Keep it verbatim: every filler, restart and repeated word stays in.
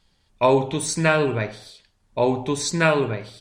Autosnelweg, autosnelweg.